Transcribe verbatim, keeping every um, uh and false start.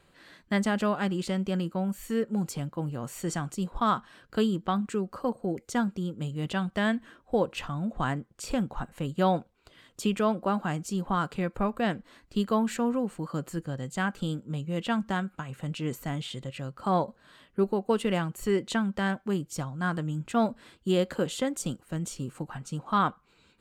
南加州爱迪生电力公司目前共有四项计划，可以帮助客户降低每月账单或偿还欠款费用。其中关怀计划 Care Program 提供收入符合资格的家庭每月账单 百分之三十 的折扣。如果过去两次账单未缴纳的民众，也可申请分期付款计划。